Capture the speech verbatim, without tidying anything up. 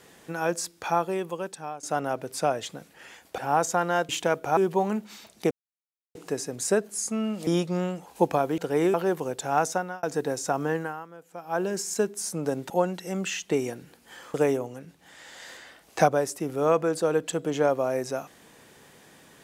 als Parivrittasana bezeichnen. Parivrittasana-Übungen gibt es im Sitzen, Liegen, Upavidre, Parivrittasana, also der Sammelname für alle Sitzenden und im Stehen. Drehungen. Dabei ist die Wirbelsäule typischerweise